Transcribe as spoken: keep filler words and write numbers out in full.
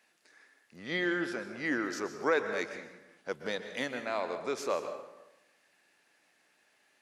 Years and years of bread making have been in and out of this oven.